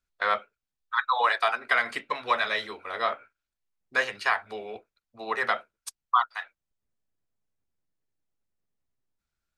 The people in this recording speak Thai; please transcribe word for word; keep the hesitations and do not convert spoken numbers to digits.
แต่แบบนาโดเนี่ยตอนนั้นกำลังคิดประมวลอะไรอยู่แล้วก็ได้เห็นฉากบูบูที่แบบมันนะ